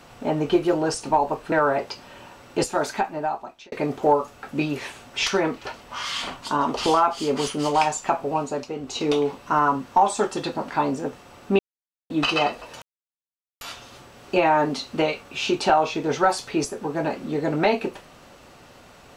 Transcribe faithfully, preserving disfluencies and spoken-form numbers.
And they give you a list of all the ferret as far as cutting it up, like chicken, pork, beef, shrimp, um, tilapia was in the last couple ones I've been to. Um, all sorts of different kinds of meat you get. And they, she tells you there's recipes that we're gonna you're gonna make at